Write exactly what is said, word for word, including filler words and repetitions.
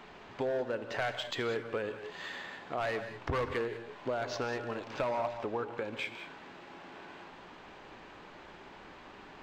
bowl that attached to it, but I broke it last night when it fell off the workbench.